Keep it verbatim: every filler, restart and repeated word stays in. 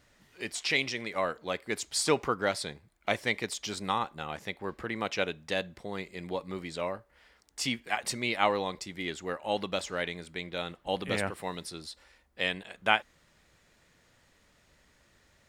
it's changing the art. Like, it's still progressing. I think it's just not now. I think we're pretty much at a dead point in what movies are. T- to me, hour-long T V is where all the best writing is being done, all the best yeah. performances, and that